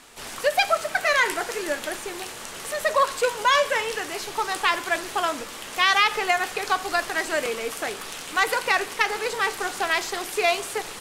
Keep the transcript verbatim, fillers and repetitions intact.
Se você curtiu pra caralho, bota aquele dedo pra cima. Se você curtiu mais ainda, deixa um comentário pra mim falando: caraca, Helena, fiquei com a pulga atrás da orelha. É isso aí. Mas eu quero que cada vez mais profissionais tenham ciência